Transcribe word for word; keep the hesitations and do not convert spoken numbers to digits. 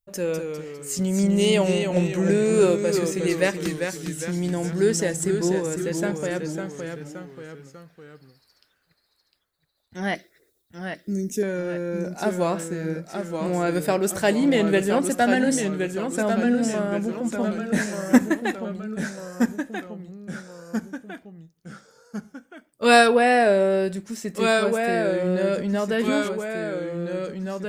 Euh, s'illuminer en, en bleu euh, parce que c'est les verts qui, qui s'illuminent en bleu, c'est assez beau, euh, c'est assez incroyable. C'est incroyable, c'est incroyable, c'est incroyable. Ouais. Ouais. Donc, euh, Donc à euh, voir, c'est euh, à voir. Bon, elle veut faire l'Australie, mais la Nouvelle-Zélande, c'est pas mal aussi. Nouvelle-Zélande, c'est pas mal aussi. Un bon compromis. Ouais, ouais. Euh, du coup, c'était ouais, quoi, ouais, c'était une, une heure d'avion. Ouais, ouais, une heure d'avion.